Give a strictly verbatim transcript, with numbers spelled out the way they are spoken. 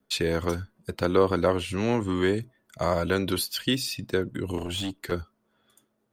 Thiers est alors largement vouée à l'industrie sidérurgique.